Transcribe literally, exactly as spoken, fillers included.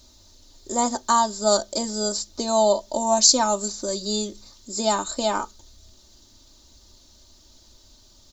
Let us steel ourselves in their hair.